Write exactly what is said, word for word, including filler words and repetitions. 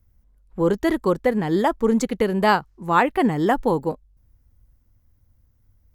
ஒருத்தருக்கு ஒருத்தர் நல்லா புரிஞ்சுகிட்டு இருந்தா வாழ்க்கை நல்லா போகும்.